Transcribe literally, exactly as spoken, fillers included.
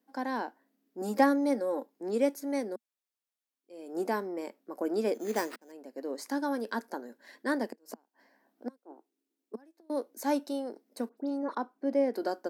からに段目のに列目の、えー、に段目、まあ、これ 2, 2段しかないんだけど下側にあったのよ。なんだけどさ、なんか割と最近直近のアップデートだった